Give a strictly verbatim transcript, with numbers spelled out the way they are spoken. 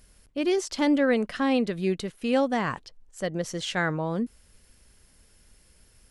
"It is tender and kind of you to feel that," said Missus Charmon.